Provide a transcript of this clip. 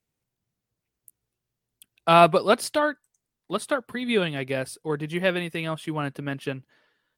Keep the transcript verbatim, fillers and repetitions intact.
Uh, but let's start. Let's start previewing, I guess. Or did you have anything else you wanted to mention